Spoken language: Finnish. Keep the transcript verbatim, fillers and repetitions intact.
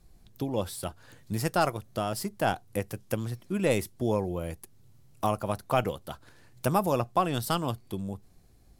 tulossa, niin se tarkoittaa sitä, että tämmöiset yleispuolueet alkavat kadota. Tämä voi olla paljon sanottu, mutta